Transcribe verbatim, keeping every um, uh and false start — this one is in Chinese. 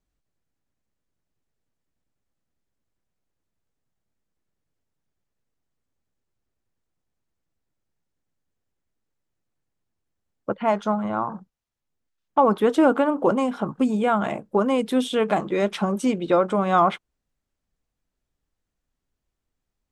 不太重要。啊，我觉得这个跟国内很不一样哎，国内就是感觉成绩比较重要。